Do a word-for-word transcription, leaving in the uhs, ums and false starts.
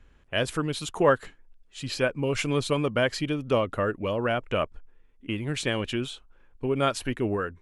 As for Missus Quark, she sat motionless on the back seat of the dog cart, well wrapped up, eating her sandwiches, but would not speak a word.